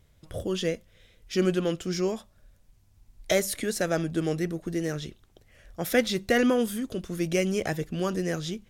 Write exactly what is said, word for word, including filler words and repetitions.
projet, je me demande toujours, est-ce que ça va me demander beaucoup d'énergie ? En fait, j'ai tellement vu qu'on pouvait gagner avec moins d'énergie